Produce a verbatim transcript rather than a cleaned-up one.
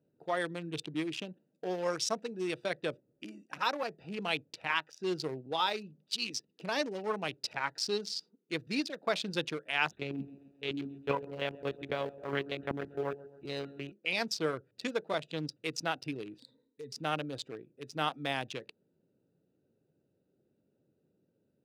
acquire minimum distribution, or something to the effect of, how do I pay my taxes, or why, geez, can I lower my taxes? If these are questions that you're asking and you don't have a way to go or an income report, in the answer to the questions, it's not tea leaves. It's not a mystery. It's not magic.